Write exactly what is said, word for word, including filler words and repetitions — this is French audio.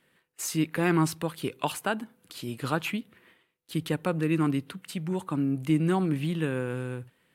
C'est quand même un sport qui est hors stade, qui est gratuit, qui est capable d'aller dans des tout petits bourgs comme d'énormes villes euh,